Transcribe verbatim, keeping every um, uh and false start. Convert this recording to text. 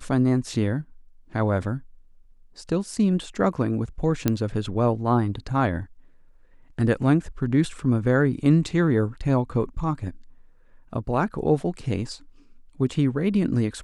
financier, however, still seemed struggling with portions of his well-lined attire, and at length produced from a very interior tailcoat pocket a black oval case, which he radiantly explained